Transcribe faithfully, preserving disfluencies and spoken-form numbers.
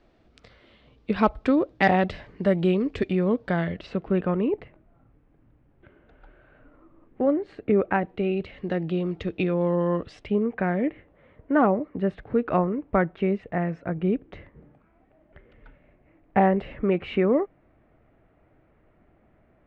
You have to add the game to your card. So click on it. Once you added the game to your Steam card, now just click on purchase as a gift and make sure